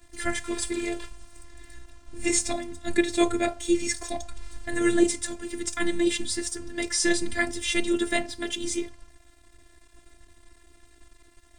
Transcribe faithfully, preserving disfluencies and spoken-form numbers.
crash course video. This time I'm going to talk about Keithy's clock and the related topic of its animation system that makes certain kinds of scheduled events much easier.